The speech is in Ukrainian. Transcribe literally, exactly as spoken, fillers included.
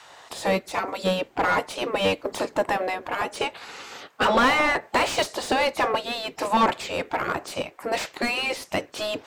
стосується моєї праці, моєї консультативної праці, але те, що стосується моєї творчої праці, книжки, статті,